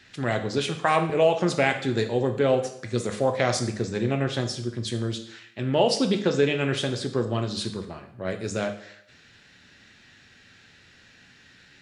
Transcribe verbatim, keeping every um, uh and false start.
from your acquisition problem, it all comes back to they overbuilt because they're forecasting, because they didn't understand super consumers, and mostly because they didn't understand the super of one is a super of nine, right? Is that